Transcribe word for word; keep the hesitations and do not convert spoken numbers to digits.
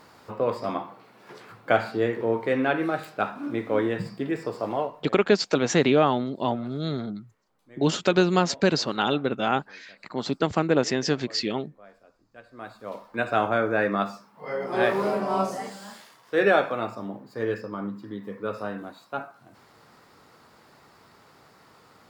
Yo creo que eso tal vez se deriva a un, a un gusto tal vez más personal, ¿verdad? Que como soy tan fan de la ciencia ficción.